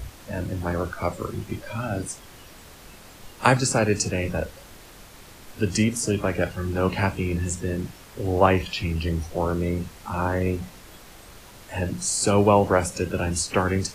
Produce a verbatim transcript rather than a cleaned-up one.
and in my recovery, because I've decided today that the deep sleep I get from no caffeine has been life-changing for me. I am so well rested that I'm starting to